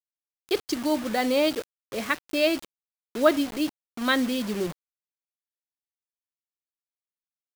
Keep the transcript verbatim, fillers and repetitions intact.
itti goobu daneejo e hakkeejo wadi ɗi mandeeji mum